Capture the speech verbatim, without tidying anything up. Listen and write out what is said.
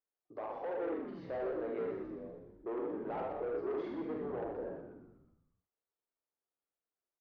Wachowy wisiał na jezdni. Był wybladłe, złośliwym młotem.